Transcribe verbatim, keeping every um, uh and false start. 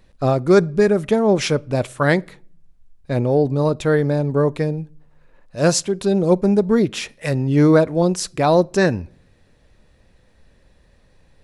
"A good bit of generalship, that, Frank," an old military man broke in. "Esterton opened the breach, and you at once galloped in."